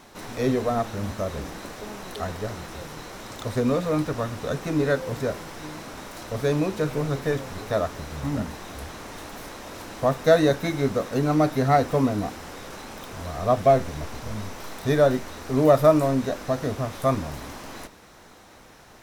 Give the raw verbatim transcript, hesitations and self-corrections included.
ellos van a preguntar allá. O sea, no es solamente para hay que mirar, o sea, o sea, hay muchas cosas que explicar aquí. Para que aquí hay nada más que hay comen a la barca. Mira, lugar sano, para que sano.